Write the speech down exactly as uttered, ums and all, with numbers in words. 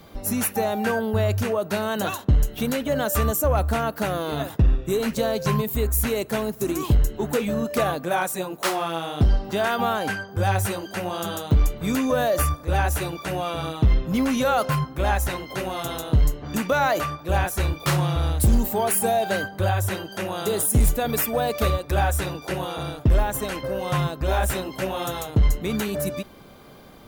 System no work you a Ghana. She need you not send us our cancan. The enjoy Jimmy fix here country. Uko U K glass and quan. Germany glass and quan. U S glass and quan. New York glass and quan. Dubai glass and quan. two four seven glass and quan. The system is working glass and quan. Glass and quan. Glass and quan. Me need to be